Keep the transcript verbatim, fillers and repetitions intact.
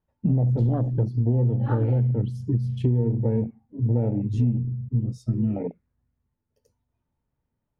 Mathematica's board of directors is chaired by Larry G. Massanari.